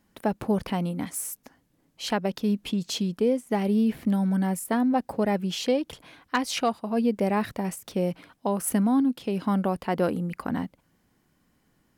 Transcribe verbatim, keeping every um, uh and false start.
و پرطنین است. شبکه‌ای پیچیده، ظریف، نامنظم و کروی شکل از شاخه‌های درخت است که آسمان و کیهان را تداعی می‌کند.